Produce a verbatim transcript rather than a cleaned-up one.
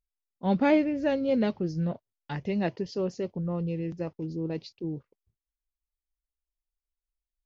Ompaliriza nnyo ennaku zino ate nga tusoose kunoonyereza kuzuula kituufu.